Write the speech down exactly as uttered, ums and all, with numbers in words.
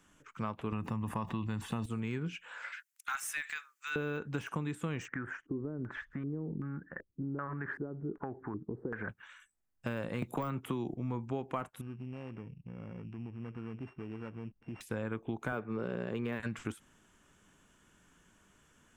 porque na altura estamos a falar tudo dentro dos Estados Unidos, acerca de, das condições que os estudantes tinham na Universidade de Oakwood, ou seja, Uh, enquanto uma boa parte do dinheiro uh, do movimento adventista, da igreja adventista, era colocado uh, em Andrews